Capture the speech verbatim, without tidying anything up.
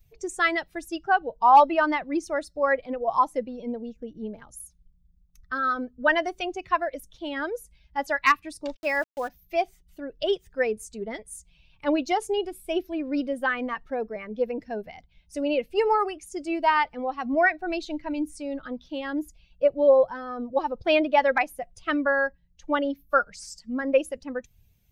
to sign up for C Club will all be on that resource board, and it will also be in the weekly emails. Um, one other thing to cover is CAMS. That's our after-school care for fifth through eighth grade students. And we just need to safely redesign that program given COVID. So we need a few more weeks to do that, and we'll have more information coming soon on CAMS. It will, um, we'll have a plan together by September twenty-first, Monday, September twenty-first.